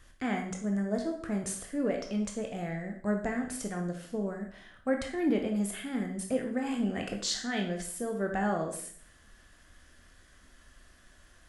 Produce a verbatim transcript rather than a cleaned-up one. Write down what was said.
And when the little prince threw it into the air, or bounced it on the floor, or turned it in his hands, it rang like a chime of silver bells.